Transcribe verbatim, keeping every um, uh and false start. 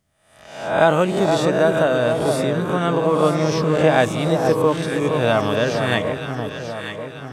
در حالی که به شدت توصیه میکنم به قربانیاشون که از این اتفاق چیزی به پدر مادرشون نگن.